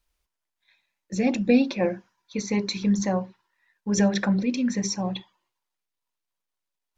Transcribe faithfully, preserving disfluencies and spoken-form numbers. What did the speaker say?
"That Baker," he said to himself, without completing the thought.